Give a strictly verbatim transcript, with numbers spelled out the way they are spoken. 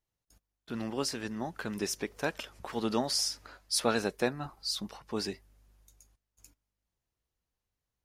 De nombreux événements comme des spectacles, cours de danse, soirées à thème sont proposés.